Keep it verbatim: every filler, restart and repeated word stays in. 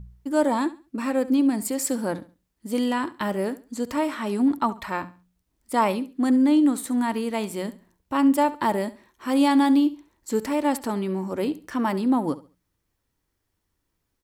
चन्डीगढ़आ भारतनि मोनसे सोहोर, जिल्ला आरो जुथाइ हायुं आवथा, जाय मोननै नसुङारि रायजो पान्जाब आरो हारियाणानि जुथाइ राजथावनि महरै खामानि मावो।